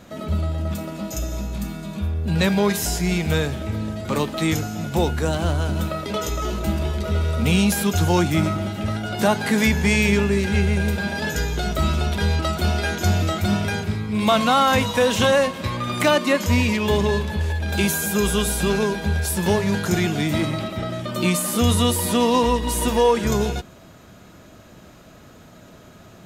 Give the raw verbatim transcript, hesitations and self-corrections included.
Nemoj, sine, protiv Boga, nisu tvoji takvi bili. Ma najteže kad je bilo, i suzu su svoju krili, i suzu su svoju